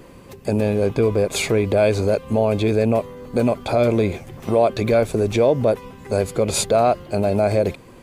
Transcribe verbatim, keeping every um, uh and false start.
and then they do about three days of that. Mind you, they're not they're not totally right to go for the job, but they've got to start and they know how to